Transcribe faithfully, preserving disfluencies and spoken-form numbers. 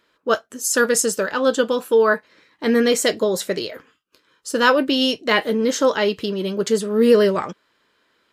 what the services they're eligible for, and then they set goals for the year. So that would be that initial I E P meeting, which is really long.